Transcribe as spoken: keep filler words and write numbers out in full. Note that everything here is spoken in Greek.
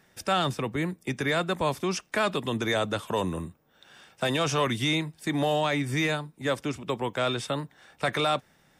Εφτά άνθρωποι, οι τριάντα από αυτούς κάτω των τριάντα χρόνων. Θα νιώσω οργή, θυμό, αηδία για αυτούς που το προκάλεσαν. Θα κλάψω